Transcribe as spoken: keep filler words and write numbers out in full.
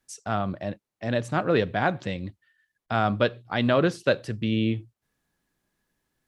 Um, and, and it's not really a bad thing. Um, but I noticed that to be